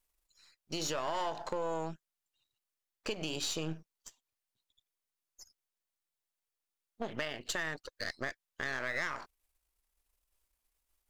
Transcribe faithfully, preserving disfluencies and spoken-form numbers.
di gioco. Che dici? Eh beh, certo, eh, beh, è una ragazza.